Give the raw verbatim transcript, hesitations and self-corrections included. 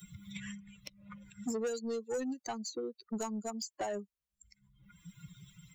Звездные войны танцуют гангам стайл.